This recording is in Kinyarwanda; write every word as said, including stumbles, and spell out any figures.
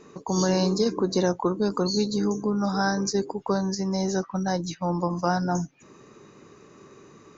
ku murenge kugera ku rwego rw'igihugu no hanze kuko nzi neza ko nta gihombo mvanamo